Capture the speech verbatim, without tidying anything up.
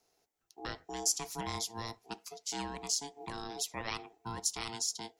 Buckminster Fuller's work with the geodesic domes provided both stylistic